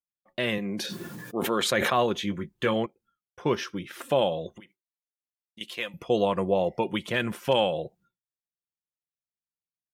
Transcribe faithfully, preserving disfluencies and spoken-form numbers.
and reverse psychology, we don't push, we fall. We, you can't pull on a wall, but we can fall.